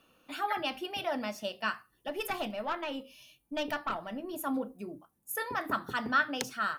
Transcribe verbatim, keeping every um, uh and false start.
ถ้าวันนี้พี่ไม่เดินมาเช็คอะแล้วพี่จะเห็นไหมว่าในในกระเป๋ามันไม่มีสมุดอยู่ซึ่งมันสำคัญมากในฉาก